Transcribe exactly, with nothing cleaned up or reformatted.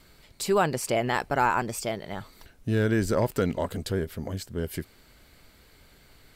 to understand that, but I understand it now. Yeah, it is. Often, I can tell you from, I used to be a fifth